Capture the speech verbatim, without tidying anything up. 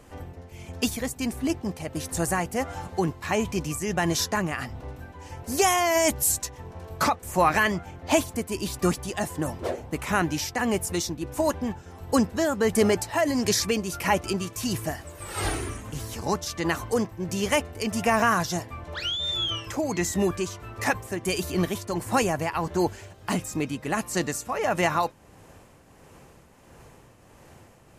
Ich riss den Flickenteppich zur Seite und peilte die silberne Stange an. Jetzt! Kopf voran hechtete ich durch die Öffnung, bekam die Stange zwischen die Pfoten und wirbelte mit Höllengeschwindigkeit in die Tiefe. Ich rutschte nach unten direkt in die Garage. Todesmutig köpfelte ich in Richtung Feuerwehrauto, als mir die Glatze des Feuerwehrhaupts